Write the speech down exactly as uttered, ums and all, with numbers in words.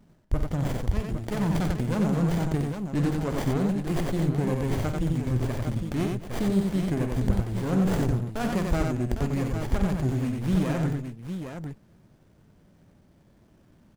Les deux trois clauses estiment que la baisse rapide du taux de fertilité signifie que la plupart des hommes seront incapables de produire des spermatozoïdes viables